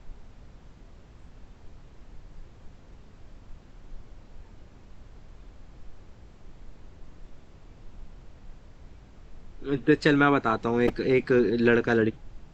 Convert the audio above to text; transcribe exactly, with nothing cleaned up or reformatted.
तो चल मैं बताता हूँ, एक एक लड़का लड़की